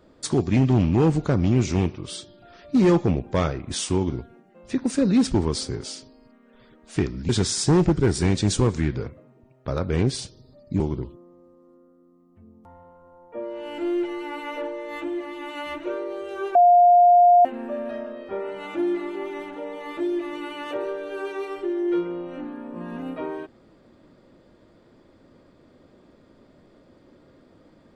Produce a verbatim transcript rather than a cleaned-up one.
descobrindo um novo caminho juntos. E eu, como pai e sogro, fico feliz por vocês. Feliz seja sempre presente em sua vida. Parabéns, sogro.